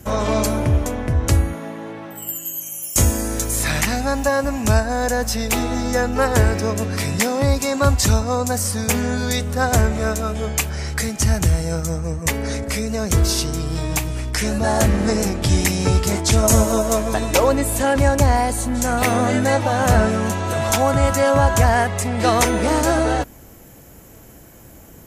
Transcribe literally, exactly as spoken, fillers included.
사랑한다는 말하지 않아도 그녀에게만 전할 수 있다면 괜찮아요. 그녀 역시 그만 느끼겠죠. 말로는 설명할 순 없나봐요. 영혼의 대화 같은 건가.